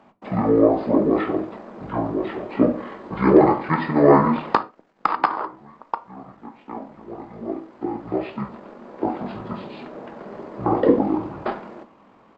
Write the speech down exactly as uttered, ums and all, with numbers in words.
Triunfo la Guasciata, John Guasciata. So if you want to kiss in the eyes, you know, if you want to do a diagnostic, practice in cases. I'm going to cover that.